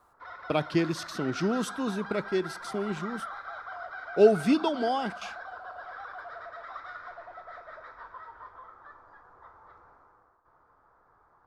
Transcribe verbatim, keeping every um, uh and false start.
para aqueles que são justos e para aqueles que são injustos. Ou vida ou morte.